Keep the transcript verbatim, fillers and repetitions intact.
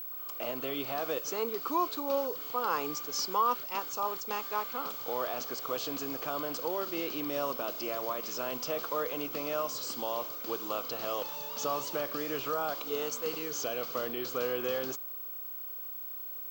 And there you have it. Send your cool tool finds to smoth at solid smack dot com. Or ask us questions in the comments or via email about D I Y design, tech, or anything else. Smoth would love to help. Solid Smack readers rock. Yes, they do. Sign up for our newsletter there.